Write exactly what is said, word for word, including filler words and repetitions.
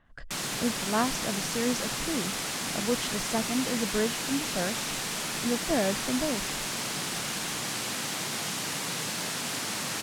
is the last of a series of two, of which the second is abridged from the first, and the third from both.